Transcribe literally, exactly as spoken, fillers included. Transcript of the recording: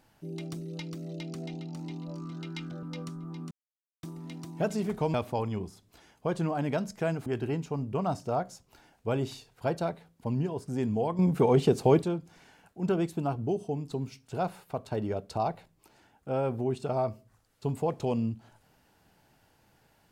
Herzlich willkommen bei V News. Heute nur eine ganz kleine, wir drehen schon donnerstags, weil ich Freitag, von mir aus gesehen morgen, für euch jetzt heute, unterwegs bin nach Bochum zum Strafverteidigertag, äh, wo ich da zum Vorturnen